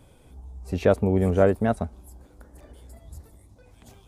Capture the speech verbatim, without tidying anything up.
Сейчас мы будем жарить мясо.